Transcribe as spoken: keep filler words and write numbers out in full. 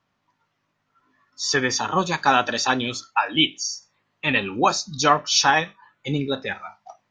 Se desarrolla cada tres años a Leeds, en el West Yorkshire, en Inglaterra.